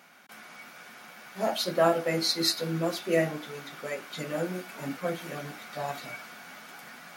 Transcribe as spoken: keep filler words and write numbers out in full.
Perhaps the database system must be able to integrate genomic and proteomic data.